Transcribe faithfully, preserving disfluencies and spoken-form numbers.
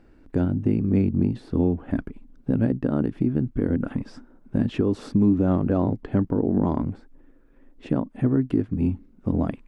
God, they made me so happy that I doubt if even paradise, that shall smooth out all temporal wrongs, shall ever give me the like.